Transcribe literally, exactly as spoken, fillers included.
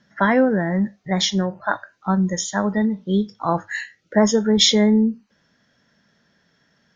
Fiordland National Park on the southern edge of the preservation.